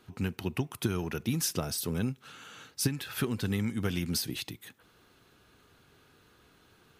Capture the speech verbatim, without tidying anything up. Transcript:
Produkte oder Dienstleistungen sind für Unternehmen überlebenswichtig.